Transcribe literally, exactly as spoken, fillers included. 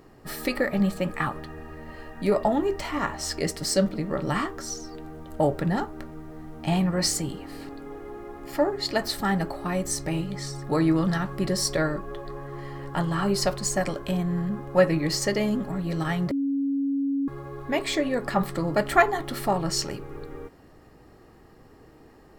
figure anything out. Your only task is to simply relax, open up, and receive. First, let's find a quiet space where you will not be disturbed. Allow yourself to settle in, whether you're sitting or you're lying down. Make sure you're comfortable, but try not to fall asleep.